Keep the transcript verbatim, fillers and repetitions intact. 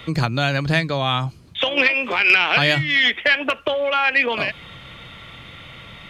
勤啊，有冇聽過啊？宋慶勤啊，係啊，聽得多啦呢個名。